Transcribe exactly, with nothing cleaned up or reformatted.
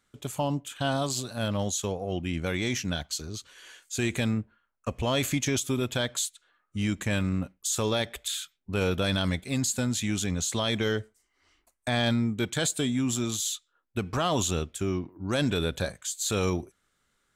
the font has, and also all the variation axes. So you can apply features to the text. You can select the dynamic instance using a slider, and the tester uses the browser to render the text. So